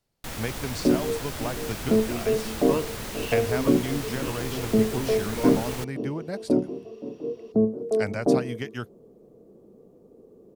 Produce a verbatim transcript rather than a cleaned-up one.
make themselves look like the good guys, and have a new generation of people cheering them on when they do it next time. And that's how you get your